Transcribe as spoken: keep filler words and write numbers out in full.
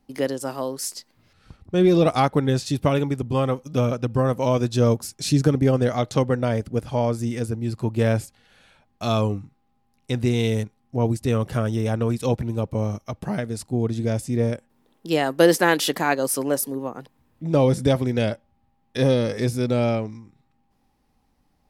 good as a host. Maybe a little awkwardness. She's probably gonna be the blunt of the the brunt of all the jokes. She's gonna be on there October ninth with Halsey as a musical guest. Um, and then while we stay on Kanye, I know he's opening up a, a private school. Did you guys see that? Yeah, but it's not in Chicago, so let's move on. No, it's definitely not. Uh, it's in um,